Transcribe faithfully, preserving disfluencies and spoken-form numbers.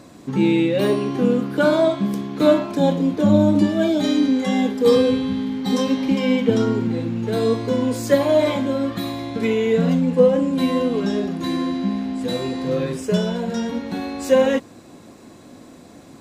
Thì anh cứ khóc, khóc thật to mỗi anh nhà tôi. Mỗi khi đau niềm đau cũng sẽ đôi, vì anh vẫn yêu em nhiều. Dòng thời gian sẽ